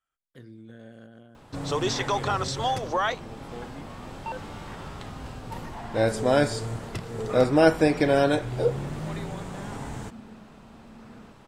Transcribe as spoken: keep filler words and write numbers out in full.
So this should go kind of smooth, right? That's my, that was my thinking on it.